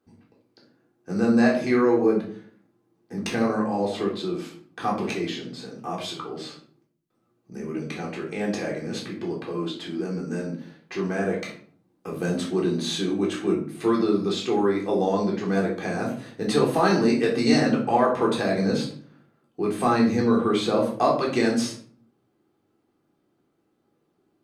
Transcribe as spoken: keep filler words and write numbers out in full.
And then that hero would encounter all sorts of complications and obstacles. They would encounter antagonists, people opposed to them, and then dramatic events would ensue, which would further the story along the dramatic path, until finally, at the end, our protagonist would find him or herself up against